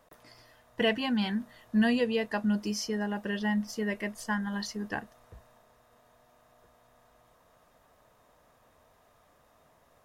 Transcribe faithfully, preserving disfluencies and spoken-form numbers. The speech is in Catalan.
Prèviament, no hi havia cap notícia de la presència d'aquest sant a la ciutat.